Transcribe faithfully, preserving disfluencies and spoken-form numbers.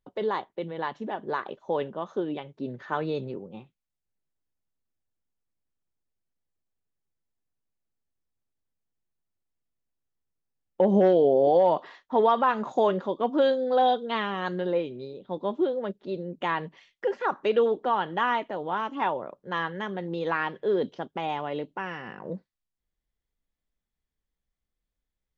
เป็นหลายเป็นเวลาที่แบบหลายคนก็คือยังกินข้าวเย็นอยู่ไงโอ้โหเพราะว่าบางคนเขาก็เพิ่งเลิกงานอะไรอย่างนี้เขาก็เพิ่งมากินกันก็ขับไปดูก่อนได้แต่ว่าแถวนั้นน่ะมันมีร้านอื่นสแปร์ไว้หรือเปล่า